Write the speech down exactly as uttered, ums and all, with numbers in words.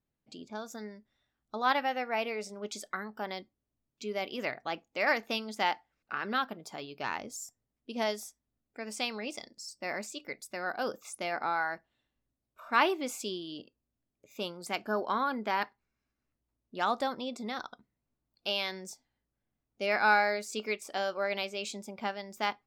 details, and a lot of other writers and witches aren't going to do that either. Like, there are things that I'm not going to tell you guys because for the same reasons. There are secrets, there are oaths, there are privacy things that go on that y'all don't need to know. And there are secrets of organizations and covens that